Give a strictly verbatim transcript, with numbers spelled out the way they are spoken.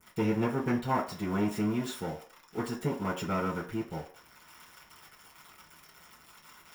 They had never been taught to do anything useful, or to think much about other people.